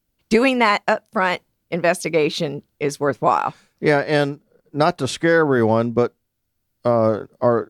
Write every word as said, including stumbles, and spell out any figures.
doing that upfront investigation is worthwhile. Yeah, and not to scare everyone, but uh, our